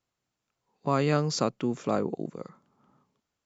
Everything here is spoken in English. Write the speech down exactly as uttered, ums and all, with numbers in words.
Wayang satu Flyover